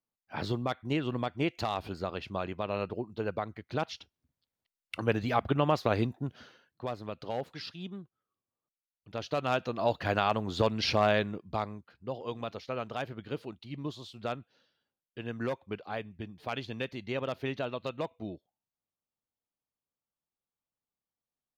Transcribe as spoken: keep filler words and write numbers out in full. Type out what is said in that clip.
ja, so, ein Magnet, so eine Magnettafel, sag ich mal, die war dann da drunten unter der Bank geklatscht. Und wenn du die abgenommen hast, war hinten quasi was draufgeschrieben. Und da stand halt dann auch, keine Ahnung, Sonnenschein, Bank, noch irgendwas. Da standen dann drei, vier Begriffe und die musstest du dann in einem Log mit einbinden. Fand ich eine nette Idee, aber da fehlt halt noch das Logbuch.